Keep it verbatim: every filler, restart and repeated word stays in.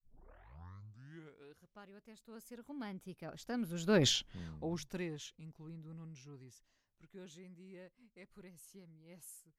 Repare, eu até estou a ser romântica. Estamos os dois, hum. ou os três, incluindo o Nuno Judice, porque hoje em dia é por S M S